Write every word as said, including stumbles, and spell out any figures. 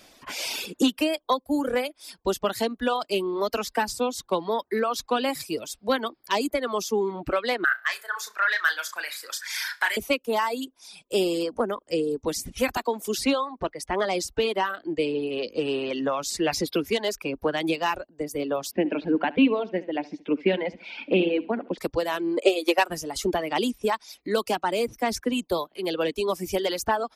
¿Y qué ocurre, pues por ejemplo, en otros casos como los colegios? Bueno, ahí tenemos un problema, ahí tenemos un problema en los colegios. Parece que hay, eh, bueno, eh, pues cierta confusión porque están a la espera de eh, los, las instrucciones que puedan llegar desde los centros educativos, desde las instrucciones, eh, bueno, pues que puedan eh, llegar desde la Xunta de Galicia, lo que aparezca escrito en el Boletín Oficial del Estado,